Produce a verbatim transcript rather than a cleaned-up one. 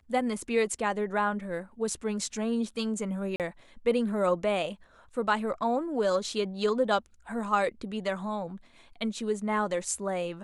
Then the spirits gathered round her, whispering strange things in her ear, bidding her obey, for by her own will she had yielded up her heart to be their home, and she was now their slave.